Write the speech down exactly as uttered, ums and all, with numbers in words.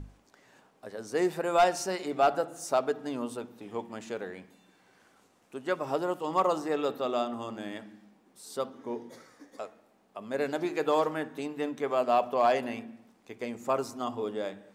अच्छा, ज़ईफ़ रिवायत से इबादत साबित नहीं हो सकती हुक्म शरई। तो जब हज़रत उमर रज़ी अल्लाह तआला अन्हु ने सबको, अब मेरे नबी के दौर में तीन दिन के बाद आप तो आए नहीं कि कहीं फ़र्ज़ ना हो जाए,